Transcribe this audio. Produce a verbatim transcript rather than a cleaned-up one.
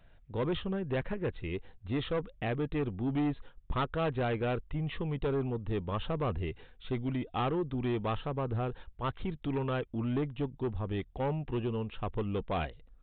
গবেষণায় দেখা গেছে, যেসব অ্যাবটের বুবিস ফাঁকা জায়গার তিনশো মিটারের মধ্যে বাসা বাঁধে, সেগুলি আরও দূরে বাসা বাঁধার পাখির তুলনায় উল্লেখযোগ্য ভাবে কম প্রজনন সাফল্য পায়।